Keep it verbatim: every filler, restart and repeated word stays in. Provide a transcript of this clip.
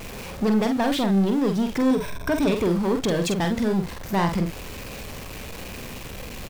nhằm đảm bảo rằng những người di cư có thể tự hỗ trợ cho bản thân và thành